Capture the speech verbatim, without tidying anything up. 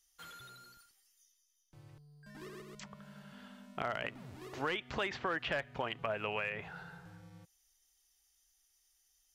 Alright. Great place for a checkpoint, by the way.